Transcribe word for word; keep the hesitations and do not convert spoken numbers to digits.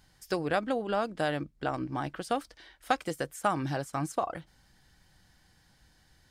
Stora bolag, däribland Microsoft, faktiskt ett samhällsansvar.